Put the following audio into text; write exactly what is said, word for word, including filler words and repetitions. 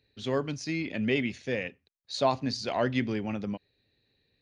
absorbency and maybe fit, softness is arguably one of the most